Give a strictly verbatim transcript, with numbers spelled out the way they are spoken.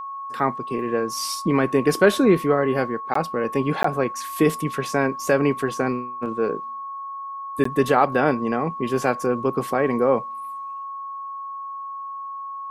complicated as you might think, especially if you already have your passport. I think you have like fifty percent, seventy percent of the, the the job done, you know? You just have to book a flight and go.